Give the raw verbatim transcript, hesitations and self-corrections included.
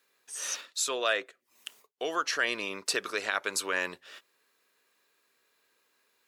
So like overtraining typically happens when